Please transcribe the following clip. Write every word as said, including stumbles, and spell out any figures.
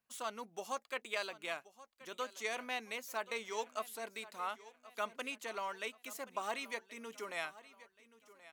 ਸਾਨੂੰ ਬਹੁਤ ਘਟੀਆ ਲੱਗਿਆ ਜਦੋਂ ਚੇਅਰਮੈਨ ਨੇ ਸਾਡੇ ਯੋਗ ਅਫ਼ਸਰ ਦੀ ਥਾਂ ਕੰਪਨੀ ਚਲਾਉਣ ਲਈ ਕਿਸੇ ਬਾਹਰੀ ਵਿਅਕਤੀ ਨੂੰ ਚੁਣਿਆ।